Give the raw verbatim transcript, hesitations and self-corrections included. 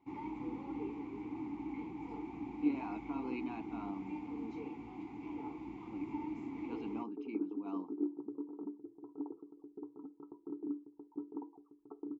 Yeah, probably not, um, like, doesn't know the team as well.